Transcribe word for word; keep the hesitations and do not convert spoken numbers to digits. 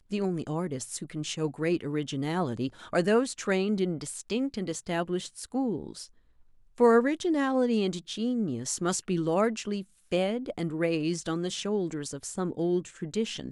The only artists who can show great originality are those trained in distinct and established schools. For originality and genius must be largely fed and raised on the shoulders of some old tradition,